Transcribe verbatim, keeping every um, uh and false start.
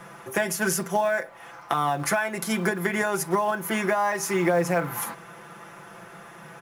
Thanks for the support. I'm um, trying to keep good videos growing for you guys, so you guys have